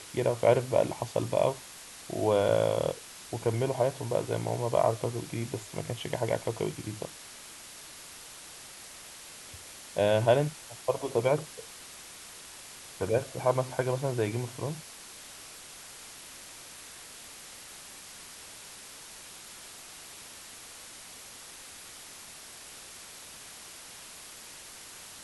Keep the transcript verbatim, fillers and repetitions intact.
كتيرة، وعرف بقى اللي حصل بقى و... وكملوا حياتهم بقى زي ما هما بقى على الكوكب الجديد، بس ما كانش في حاجة على الكوكب الجديد بقى. آه، هل انت برضه تابعت تابعت حاجة حاجة مثلا زي جيم اوف ثرونز؟